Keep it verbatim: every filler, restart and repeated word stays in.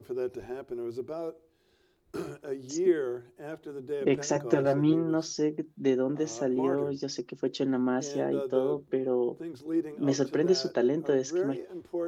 for that to happen. It was about a year after the day of Exacto, Pentecost. a mí no sé de dónde salió, yo sé que fue hecho en Amasya y todo, pero me sorprende su talento. Es que